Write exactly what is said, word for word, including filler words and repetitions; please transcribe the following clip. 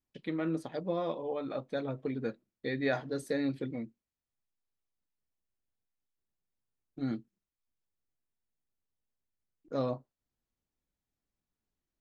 شاكين بقى إن صاحبها هو اللي قتلها كل ده. هي دي أحداث يعني الفيلم. امم. اه.